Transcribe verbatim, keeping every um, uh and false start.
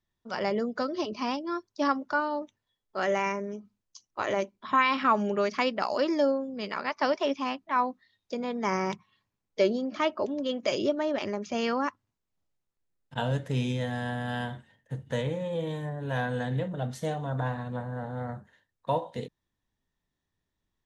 gọi là, lương cứng hàng tháng á, chứ hông có, gọi là, gọi là, hoa hồng rồi thay đổi lương này nọ các thứ theo tháng đâu. Cho nên là tự nhiên thấy cũng ghen tị với mấy bạn làm sale á. Ờ, thì, à, thực tế là là nếu mà làm sale mà bà mà có cái